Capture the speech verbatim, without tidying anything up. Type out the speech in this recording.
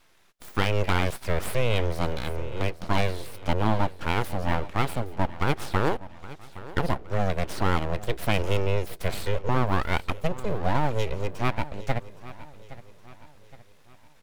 find guys through themes and, and make plays that no look passes are impressive, but that shot, that was a really good shot, and we keep saying he needs to shoot more. Well, I, I think he will. He, he took a, he took a